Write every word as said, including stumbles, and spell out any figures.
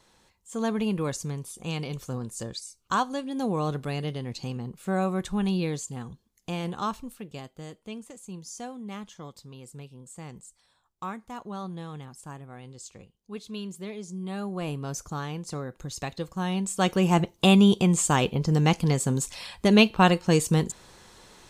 Celebrity endorsements, and influencers. I've lived in the world of branded entertainment for over twenty years now, and often forget that things that seem so natural to me as making sense aren't that well known outside of our industry, which means there is no way most clients or prospective clients likely have any insight into the mechanisms that make product placement